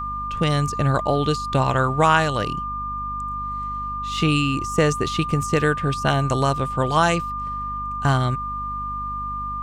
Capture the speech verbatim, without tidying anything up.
twins and her oldest daughter, Riley. She says that she considered her son the love of her life. Um,